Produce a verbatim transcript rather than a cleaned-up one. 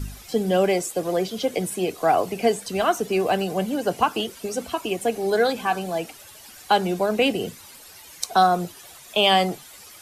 to notice the relationship and see it grow. Because to be honest with you, I mean, when he was a puppy, he was a puppy. It's like literally having like a newborn baby. Um, and